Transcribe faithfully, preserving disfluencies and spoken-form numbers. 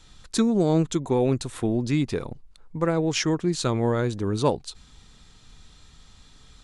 Too long to go into full detail, but I will shortly summarize the results.